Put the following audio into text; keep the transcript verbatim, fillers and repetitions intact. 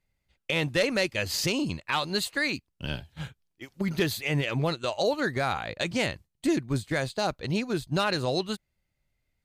and they make a scene out in the street. Yeah. We just and one of the older guy again, dude was dressed up, and he was not as old as